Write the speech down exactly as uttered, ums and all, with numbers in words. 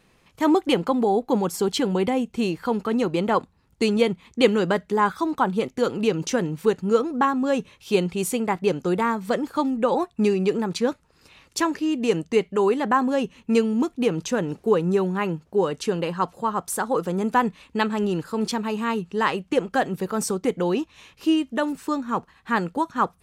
Theo mức điểm công bố của một số trường mới đây thì không có nhiều biến động. Tuy nhiên, điểm nổi bật là không còn hiện tượng điểm chuẩn vượt ngưỡng ba mươi khiến thí sinh đạt điểm tối đa vẫn không đỗ như những năm trước. Trong khi điểm tuyệt đối là ba mươi, nhưng mức điểm chuẩn của nhiều ngành của Trường Đại học Khoa học Xã hội và Nhân văn năm hai không hai hai lại tiệm cận với con số tuyệt đối, khi Đông Phương học, Hàn Quốc học